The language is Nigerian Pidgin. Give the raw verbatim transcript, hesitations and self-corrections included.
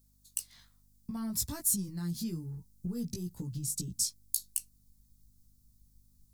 Mount Patti na hill wey dey Kogi State.